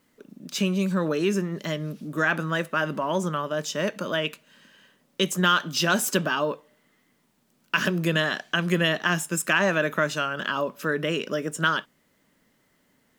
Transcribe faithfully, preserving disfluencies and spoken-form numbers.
changing her ways and, and grabbing life by the balls and all that shit. But like, it's not just about, I'm gonna, I'm gonna ask this guy I've had a crush on out for a date. Like, it's not.